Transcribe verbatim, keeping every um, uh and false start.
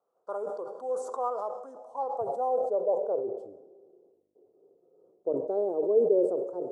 ត្រូវទទួលស្គាល់អំពីផលប្រយោជន៍របស់កម្ពុជាប៉ុន្តែអ្វីដែលសំខាន់